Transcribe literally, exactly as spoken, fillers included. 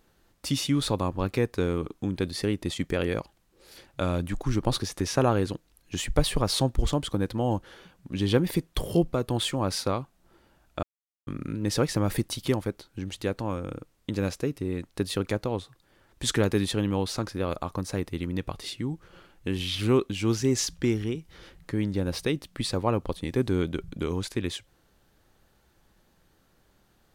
T C U sort d'un bracket euh, où une tête de série était supérieure. Euh, du coup, je pense que c'était ça la raison. Je suis pas sûr à cent pour cent parce qu'honnêtement, j'ai jamais fait trop attention à ça. Euh, mais c'est vrai que ça m'a fait tiquer en fait. Je me suis dit, attends, euh, Indiana State est tête de série quatorze. Puisque la tête de série numéro cinq, c'est-à-dire Arkansas, a été éliminée par T C U, j'osais espérer que Indiana State puisse avoir l'opportunité de, de, de hoster les